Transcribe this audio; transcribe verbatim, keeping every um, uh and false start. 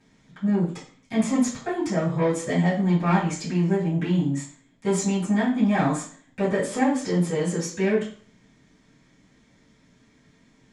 moved. And since Plato holds the heavenly bodies to be living beings, this means nothing else but that substances of spirit